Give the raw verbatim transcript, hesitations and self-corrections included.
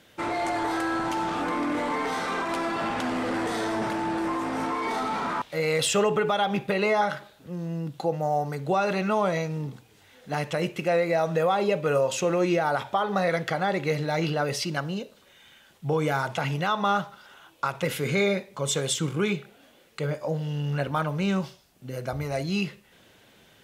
Eh, suelo preparar mis peleas mmm, como me cuadre, ¿no? En las estadísticas de a dónde vaya, pero suelo ir a Las Palmas de Gran Canaria, que es la isla vecina mía. Voy a Tajinama, a T F G, con Sebesur Ruiz, que es un hermano mío, de, también de allí.